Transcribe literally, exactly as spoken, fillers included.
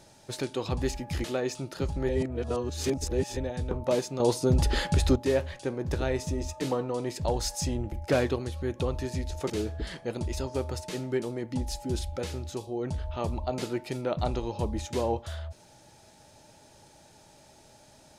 Doch hab dich gekriegt, leisten, treffen mir eben aus, sind nicht in einem weißen Haus sind. Bist du der, der mit dreißig immer noch nichts ausziehen? Wie geil, doch mich mit Dante sie zu verwirren. Während ich auf Rappers in bin, um mir Beats fürs Battlen zu holen, haben andere Kinder andere Hobbys, wow.